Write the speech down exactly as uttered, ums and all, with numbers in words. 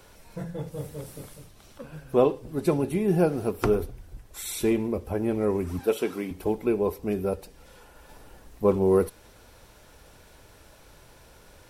Well, John, would you then have the same opinion, or would you disagree totally with me that when we were